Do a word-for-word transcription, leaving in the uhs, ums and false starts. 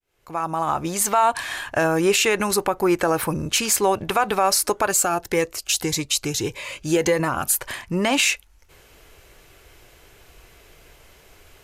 Taková malá výzva. Ještě jednou zopakuji telefonní číslo dva dva jedna pět pět čtyři čtyři jedenáct. Než